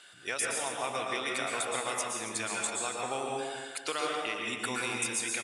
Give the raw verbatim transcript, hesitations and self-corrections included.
Ja sa volám Pavel Bielik a rozprávať sa budem s Janou Sedlákovou, ktorá je výkonný cez víkend